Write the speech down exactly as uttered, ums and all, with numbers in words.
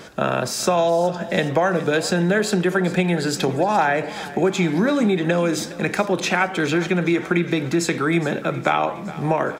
uh, Saul and Barnabas, and there's some differing opinions as to why, but what you really need to know is in a couple chapters there's going to be a pretty big disagreement about Mark.